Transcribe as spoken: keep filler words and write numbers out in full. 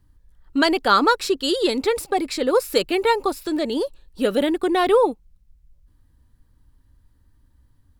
మన కామాక్షికి ఎంట్రన్స్ పరీక్షలో second rank వస్తుందని ఎవరనుకున్నారు?